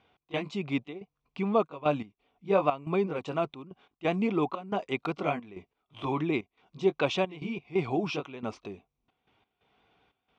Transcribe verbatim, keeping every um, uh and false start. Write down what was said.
त्यांची गीते किंवा कवाली या वाङ्मयीन रचनातून त्यांनी लोकांना एकत्र आणले, जोडले, जे कशानेही हे होऊ शकले नसते.